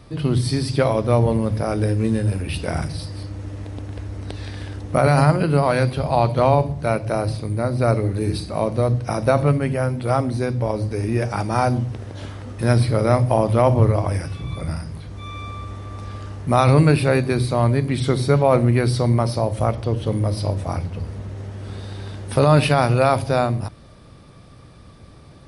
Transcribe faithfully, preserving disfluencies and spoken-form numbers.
توصیه است که آداب المتعلمین نوشته است. برای همه رعایت آداب در درس خوندن ضروری است. آداب ادب میگن رمز بازدهی عمل این است که آدم آداب رو رعایت میکنند. مرحوم شهید ثانی بیست و سه بار میگه ثم سافرت و ثم سافرت. فلان شهر رفتم